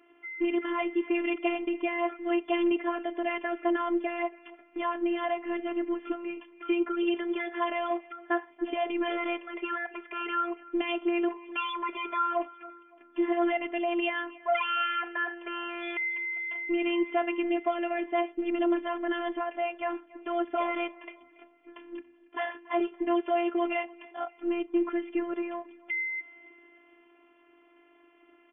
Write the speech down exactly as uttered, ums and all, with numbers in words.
मेरे भाई की फेवरेट कैंडी क्या है? वो एक कैंडी खाता तो रहता है, उसका नाम क्या है? याद नहीं आ रहा, घर जाके पूछ लूंगी। चिंकू ये तुम क्या खा रहे हो? जेरी मैं रेत में वापस कर रहा हूँ, मैं एक ले लूँ? नहीं मुझे दो। मैंने तो ले लिया। मेरे इंस्टा पे कितने फॉलोअर्स है? ये मेरा मजाक बनाना चाहते हैं क्या? दो सौ। अरे दो सौ एक हो गए। मैं इतनी खुश क्यों हो रही हूँ?